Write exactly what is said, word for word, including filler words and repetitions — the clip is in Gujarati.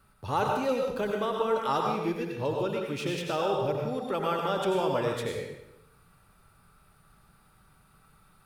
ભારતીય ઉપખંડમાં પણ આવી વિવિધ ભૌગોલિક વિશેષતાઓ ભરપૂર પ્રમાણમાં જોવા મળે છે.